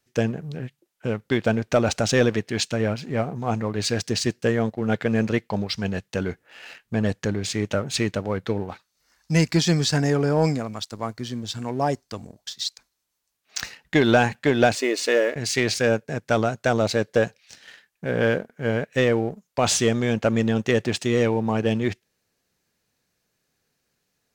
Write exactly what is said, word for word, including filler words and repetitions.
sitten pyytänyt tällaista selvitystä ja, ja mahdollisesti sitten jonkunnäköinen rikkomusmenettely menettely siitä, siitä voi tulla. Niin, kysymyshän ei ole ongelmasta, vaan kysymyshän on laittomuuksista. Kyllä, kyllä siis, siis tällaiset E U-passien myöntäminen on tietysti E U-maiden yhteydessä.